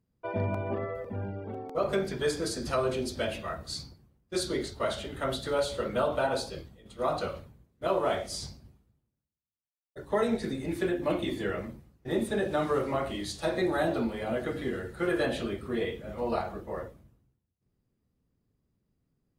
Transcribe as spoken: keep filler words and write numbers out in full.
Welcome to Business Intelligence Benchmarks. This week's question comes to us from Mel Battiston in Toronto. Mel writes, according to the infinite monkey theorem, an infinite number of monkeys typing randomly on a computer could eventually create an OLAP report.